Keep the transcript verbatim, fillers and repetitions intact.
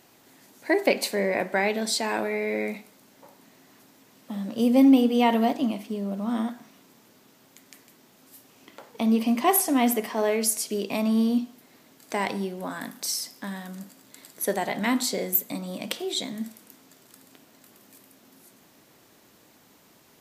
Perfect for a bridal shower, um, even maybe at a wedding if you would want. And you can customize the colors to be any that you want, um, so that it matches any occasion.